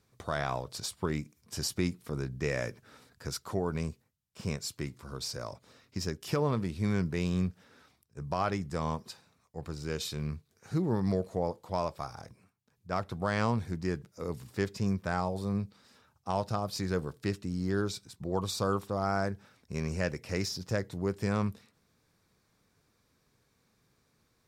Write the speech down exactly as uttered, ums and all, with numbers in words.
proud to speak, to speak for the dead because Courtney can't speak for herself. He said, killing of a human being, the body dumped or possession, who were more qual- qualified? Doctor Brown, who did over fifteen thousand autopsies over fifty years, is board certified, and he had the case detective with him.